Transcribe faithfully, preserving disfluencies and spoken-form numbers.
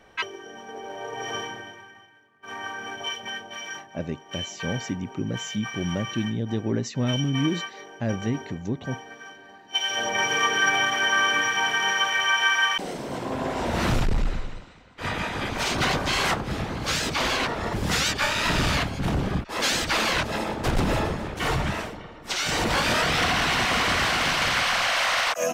Avec patience et diplomatie pour maintenir des relations harmonieuses avec votre entourage.